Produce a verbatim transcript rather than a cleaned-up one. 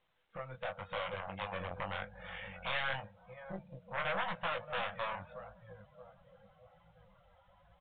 from this episode as we get that implement. And what I want to start with is